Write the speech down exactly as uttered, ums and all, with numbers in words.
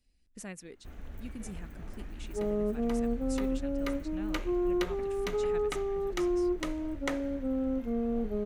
Besides which, you can see how completely she's identified herself with Swedish Chantel's personality and adopted French habits and prejudices.